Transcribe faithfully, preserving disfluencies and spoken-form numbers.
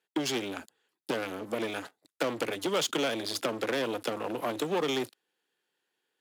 ysillä välillä Tampere-Jyväskylä, eli siis Tampereella. Tämä on ollut Aitovuoren liitto